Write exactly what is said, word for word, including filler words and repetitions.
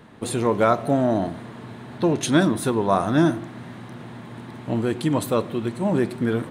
Você jogar com touch, né, no celular, né? Vamos ver aqui, mostrar tudo aqui. Vamos ver aqui primeiro